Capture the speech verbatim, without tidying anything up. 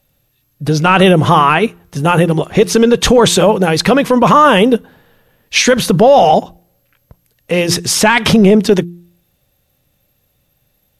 Does not hit him high. Does not hit him low. Hits him in the torso. Now he's coming from behind. Strips the ball. Is sacking him to the